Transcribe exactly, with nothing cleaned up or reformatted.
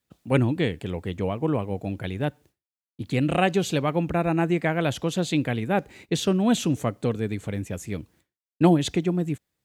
Bueno, que, que lo que yo hago lo hago con calidad. ¿Y quién rayos le va a comprar a nadie que haga las cosas sin calidad? Eso no es un factor de diferenciación. No, es que yo me diferencio.